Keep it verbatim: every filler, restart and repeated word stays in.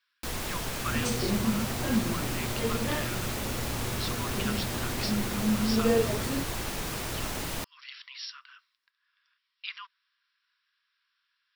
jobbar i en sån här ordning så var det kanske dags att prova samman.